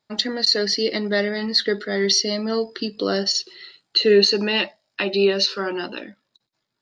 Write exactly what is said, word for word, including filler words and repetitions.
long-term associate and veteran scriptwriter Samuel Peeples to submit ideas for another.